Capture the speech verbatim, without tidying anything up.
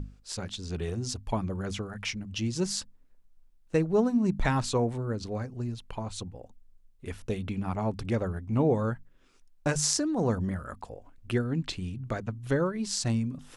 such as it is upon the resurrection of Jesus, they willingly pass over as lightly as possible, if they do not altogether ignore a similar miracle guaranteed by the very same